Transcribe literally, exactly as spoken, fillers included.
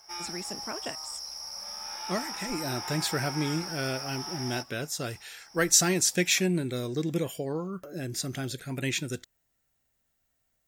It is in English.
recent projects. All right. Hey, uh, thanks for having me. Uh, I'm, I'm Matt Betts. I write science fiction and a little bit of horror, and sometimes a combination of the